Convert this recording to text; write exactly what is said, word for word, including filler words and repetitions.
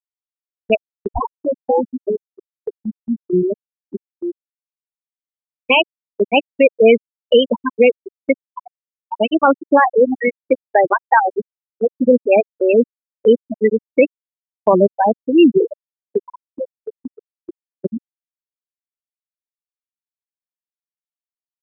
Next, the next bit is eight hundred sixty-five. When you multiply eight hundred six by one thousand, what you will get is eight hundred six followed by three zeros.